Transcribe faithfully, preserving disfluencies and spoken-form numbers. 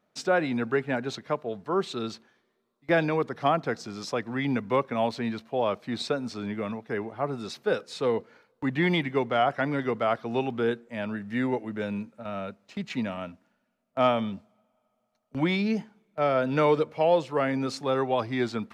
studying and breaking out just a couple of verses, you got to know what the context is. It's like reading a book and all of a sudden you just pull out a few sentences and you're going, okay, well, how does this fit? So we do need to go back. I'm going to go back a little bit and review what we've been uh, teaching on. Um, we uh, know that Paul is writing this letter while he is in